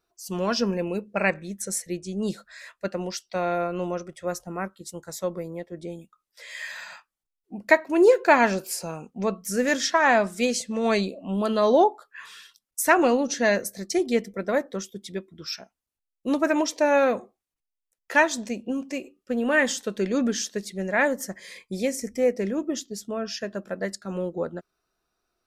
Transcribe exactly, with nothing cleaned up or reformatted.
сможем ли мы пробиться среди них, потому что, ну, может быть, у вас на маркетинг особо и нету денег. Как мне кажется, вот завершая весь мой монолог, самая лучшая стратегия – это продавать то, что тебе по душе. Ну, потому что каждый, ну, ты понимаешь, что ты любишь, что тебе нравится. Если ты это любишь, ты сможешь это продать кому угодно.